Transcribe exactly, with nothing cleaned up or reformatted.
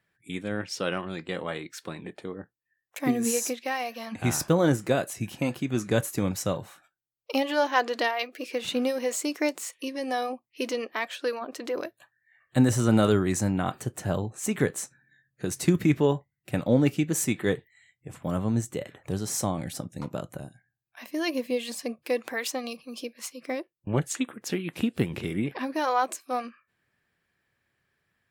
either, so I don't really get why he explained it to her. Trying he's, to be a good guy again. He's ah. spilling his guts. He can't keep his guts to himself. Angela had to die because she knew his secrets, even though he didn't actually want to do it. And this is another reason not to tell secrets. Because two people can only keep a secret if one of them is dead. There's a song or something about that. I feel like if you're just a good person, you can keep a secret. What secrets are you keeping, Katie? I've got lots of them.